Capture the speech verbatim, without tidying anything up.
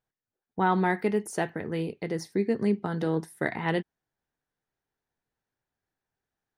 While marketed separately, it is frequently bundled for added